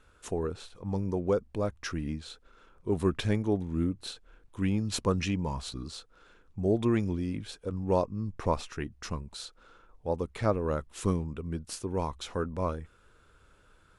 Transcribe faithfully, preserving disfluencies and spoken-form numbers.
forest, among the wet black trees, over tangled roots, green spongy mosses, mouldering leaves, and rotten prostrate trunks, while the cataract foamed amidst the rocks hard by.